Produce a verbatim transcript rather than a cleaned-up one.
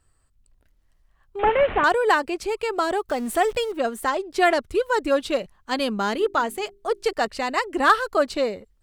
મને સારું લાગે છે કે મારો કન્સલ્ટિંગ વ્યવસાય ઝડપથી વધ્યો છે અને મારી પાસે ઉચ્ચ કક્ષાના ગ્રાહકો છે.